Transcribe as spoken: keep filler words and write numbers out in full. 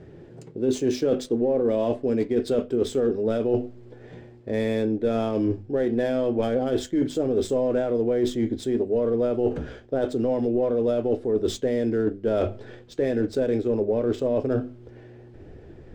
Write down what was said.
This just shuts the water off when it gets up to a certain level. And um, right now I, I scooped some of the salt out of the way so you can see the water level. That's a normal water level for the standard uh, standard settings on a water softener.